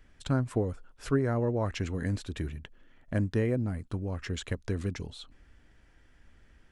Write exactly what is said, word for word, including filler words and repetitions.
This time forth, three-hour watches were instituted, and day and night the watchers kept their vigils.